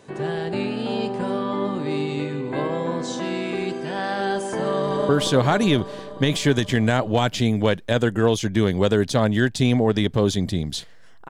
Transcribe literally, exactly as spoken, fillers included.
So how do you make sure that you're not watching what other girls are doing, whether it's on your team or the opposing teams?